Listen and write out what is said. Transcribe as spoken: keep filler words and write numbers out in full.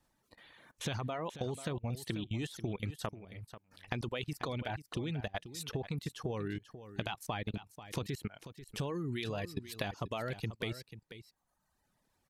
So Habarel also wants to be useful in some way, and the way he's gone about doing that is talking to Toru about fighting Fortissimo. Toru realizes that Habarel can basically